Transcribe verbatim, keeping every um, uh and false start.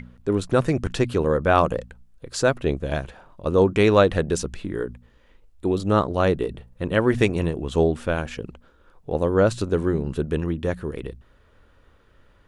There was nothing particular about it, excepting that, although daylight had disappeared, it was not lighted, and everything in it was old-fashioned, while the rest of the rooms had been redecorated.